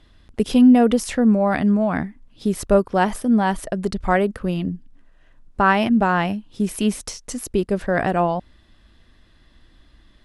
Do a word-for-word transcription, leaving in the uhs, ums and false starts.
The king noticed her more and more. He spoke less and less of the departed queen. By and by he ceased to speak of her at all.